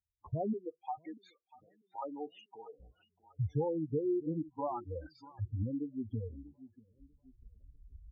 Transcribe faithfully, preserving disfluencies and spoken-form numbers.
Come in the pockets of final spoils. Join Dave and Progress at the end of the day.